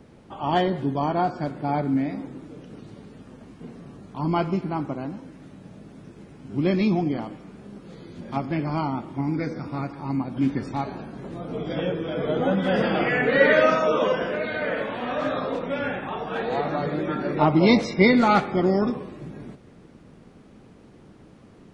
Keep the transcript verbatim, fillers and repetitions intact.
आए दोबारा सरकार में आम आदमी के नाम पर है ना, भूले नहीं होंगे आप। आपने कहा कांग्रेस का हाथ आम आदमी के साथ। अब ये छह लाख करोड़